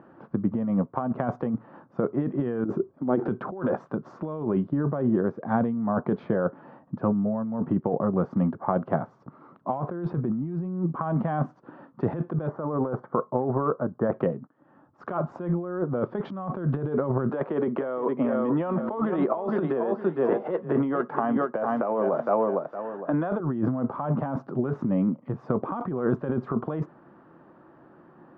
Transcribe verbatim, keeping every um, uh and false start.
the beginning of podcasting. So it is like the tortoise that slowly, year by year, is adding market share until more and more people are listening to podcasts. Authors have been using podcasts to hit the bestseller list for over a decade. Scott Sigler, the fiction author, did it over a decade ago, and Mignon Fogarty also did it to hit the New York Times bestseller list. Another reason why podcast listening is so popular is that it's replaced